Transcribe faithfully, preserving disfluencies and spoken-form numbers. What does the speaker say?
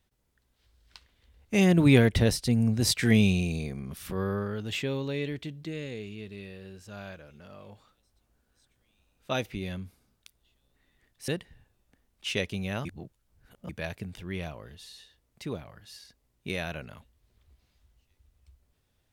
And we are testing the stream for the show later today. It is, I don't know, five p.m. Sid, checking out. I'll be back in three hours. Two hours. Yeah, I don't know.